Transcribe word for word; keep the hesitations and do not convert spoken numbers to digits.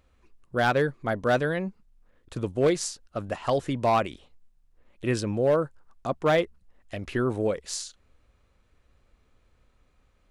Rather, my brethren, to the voice of the healthy body. It is a more upright and pure voice.